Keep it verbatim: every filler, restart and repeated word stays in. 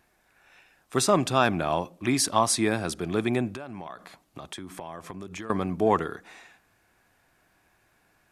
For some time now, Lise Assia has been living in Denmark, not too far from the German border.